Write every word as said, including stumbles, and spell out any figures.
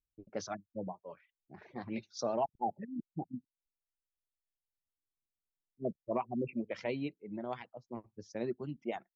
في كاس العالم ألفين وأربعتاشر. يعني بصراحه، أنا بصراحه مش متخيل ان انا واحد اصلا في السنه دي كنت يعني